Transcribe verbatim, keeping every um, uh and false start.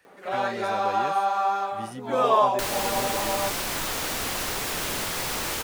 Là, Nazarbayev, visiblement indépendamment de